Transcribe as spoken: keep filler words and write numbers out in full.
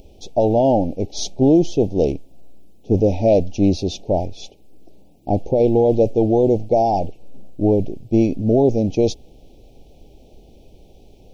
alone, exclusively to the head, Jesus Christ. I pray, Lord, that the Word of God would be more than just